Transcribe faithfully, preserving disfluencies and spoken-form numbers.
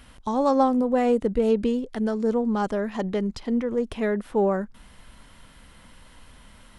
All along the way, the baby and the little mother had been tenderly cared for.